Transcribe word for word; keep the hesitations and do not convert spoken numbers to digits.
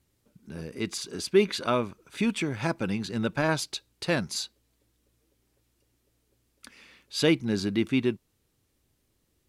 Uh, it speaks of future happenings in the past tense. Satan is a defeated